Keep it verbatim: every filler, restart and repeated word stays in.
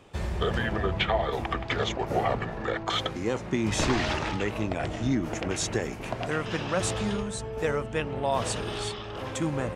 And even a child could guess what will happen next. The F B C is making a huge mistake. There have been rescues, there have been losses. Too many.